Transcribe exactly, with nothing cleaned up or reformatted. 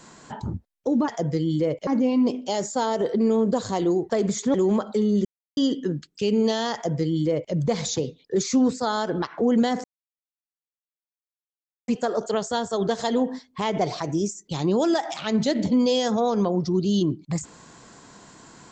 وبعد بعدين صار إنه دخلوا طيب شلون كنا بدهشة شو صار معقول ما في طلقة رصاصة ودخلوا هذا الحديث يعني والله عن جد هن هون موجودين بس